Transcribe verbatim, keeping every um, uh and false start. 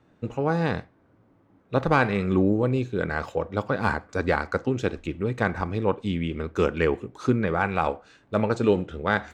เพราะว่ารัฐบาลเองรู้ว่านี่คืออนาคตแล้วก็อาจจะอยากกระตุ้นเศรษฐกิจด้วยการทำให้รถ อี วี มันเกิดเร็วขึ้นในบ้านเราแล้วมันก็จะรวมถึงว่า